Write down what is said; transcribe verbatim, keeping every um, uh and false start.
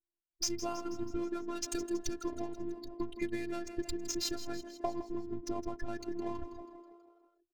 Sie waren Bürgermeister guter Kommunen und gewährleisteten Sicherheit, Ordnung und Sauberkeit in Ordnung.